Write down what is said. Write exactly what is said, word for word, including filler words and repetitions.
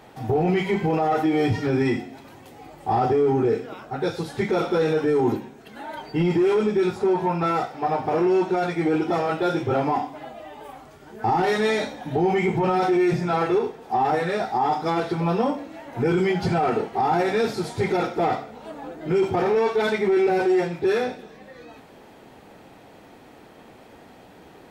భూమికి పునాది వేసినది ఆ దేవుడే, అంటే సృష్టికర్త అయిన దేవుడు. ఈ దేవుని తెలుసుకోకుండా మనం పరలోకానికి వెళుతామంటే అది భ్రమ. ఆయనే భూమికి పునాది వేసినాడు, ఆయనే ఆకాశములను నిర్మించినాడు, ఆయనే సృష్టికర్త. నువ్వు పరలోకానికి వెళ్ళాలి అంటే